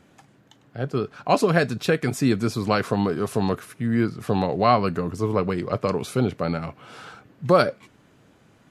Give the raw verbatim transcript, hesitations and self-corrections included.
I had to also had to check and see if this was like from from a few years from a while ago, because I was like, wait, I thought it was finished by now. But